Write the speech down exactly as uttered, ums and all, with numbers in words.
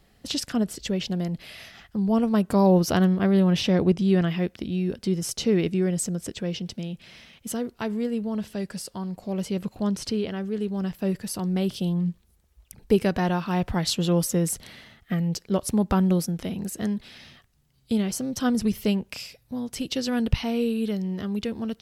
it's just kind of the situation I'm in. And one of my goals, and I'm, I really want to share it with you, and I hope that you do this too if you're in a similar situation to me, is I, I really want to focus on quality over quantity, and I really want to focus on making bigger, better, higher priced resources and lots more bundles and things. And, you know, sometimes we think, well, teachers are underpaid and, and we don't want to